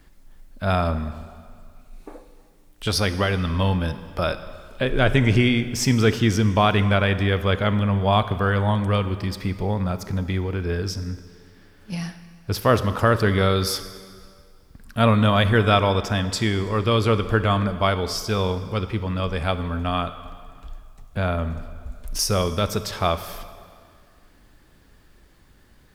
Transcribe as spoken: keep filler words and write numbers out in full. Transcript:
um, just like right in the moment. But I, I think he seems like he's embodying that idea of like, I'm going to walk a very long road with these people, and that's going to be what it is. And yeah. As far as MacArthur goes, I don't know. I hear that all the time too. Or those are the predominant Bibles still, whether people know they have them or not. Um, so that's a tough,